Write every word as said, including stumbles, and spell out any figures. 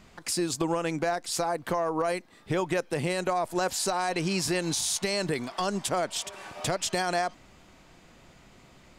is the running back, sidecar right. He'll get the handoff left side. He's in standing, untouched. Touchdown app.